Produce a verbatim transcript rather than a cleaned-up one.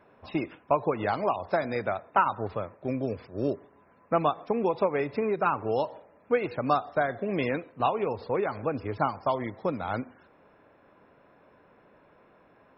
器，包括养老在内的大部分公共服务。那么，中国作为经济大国，为什么在公民老有所养问题上遭遇困难？